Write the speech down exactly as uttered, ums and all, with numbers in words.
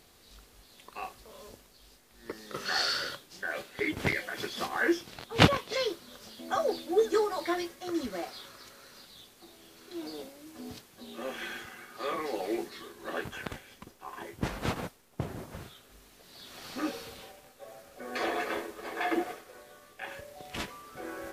Uh, no, no, he'd be a better size. Oh, that's me. Oh, well, you're not going anywhere. Uh, oh, right.